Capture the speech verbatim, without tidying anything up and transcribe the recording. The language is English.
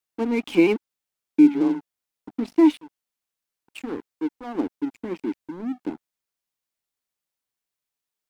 When they came to the cathedral, a procession of the church with relics and treasures to meet them.